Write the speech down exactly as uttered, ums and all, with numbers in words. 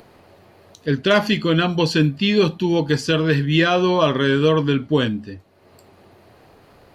El tráfico en ambos sentidos tuvo que ser desviado alrededor del puente.